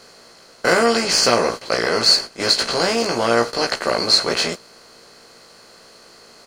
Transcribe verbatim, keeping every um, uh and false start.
Early sarod players used plain wire plectrums which